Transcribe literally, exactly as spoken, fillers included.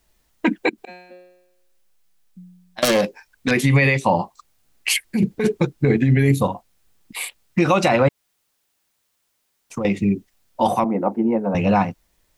เออโดยที่ไม่ได้ขอโดยที่ไม่ได้ขอคือเข้าใจว่าช่วยคือออกความเห็น opinion อะไรก็ได้